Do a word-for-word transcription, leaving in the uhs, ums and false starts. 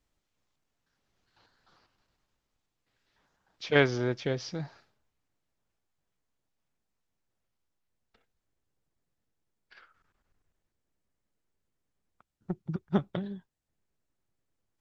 确实确实。